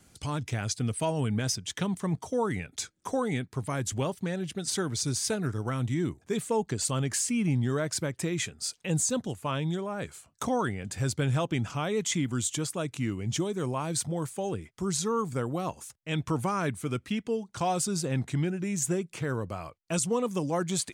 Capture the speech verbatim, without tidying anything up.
Podcast and the following message come from Corient. Corient provides wealth management services centered around you. They focus on exceeding your expectations and simplifying your life. Corient has been helping high achievers just like you enjoy their lives more fully, preserve their wealth, and provide for the people, causes, and communities they care about. As one of the largest